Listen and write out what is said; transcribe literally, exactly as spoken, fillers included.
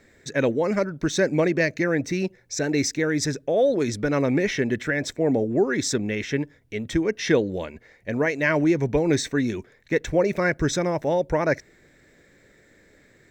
At a one hundred percent money-back guarantee, Sunday Scaries has always been on a mission to transform a worrisome nation into a chill one. And right now, we have a bonus for you. Get twenty-five percent off all products.